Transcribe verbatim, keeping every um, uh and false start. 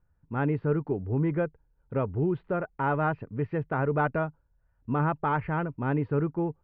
मानिसहरूको भूमिगत र भूस्तर आवास विशेषताहरूबाट महापाषाण मानिसहरूको